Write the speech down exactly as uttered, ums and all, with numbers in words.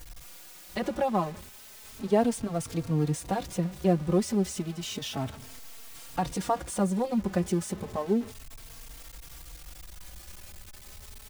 Это провал! Яростно воскликнула Рестарти и отбросила всевидящий шар. Артефакт со звоном покатился по полу,